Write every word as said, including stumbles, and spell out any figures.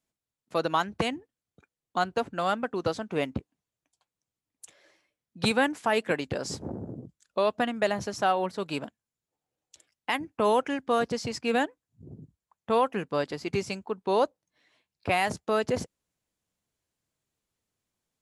for the month end, month of November two thousand twenty. Given five creditors. Opening balances are also given. And total purchase is given. Total purchase. It is include both cash purchase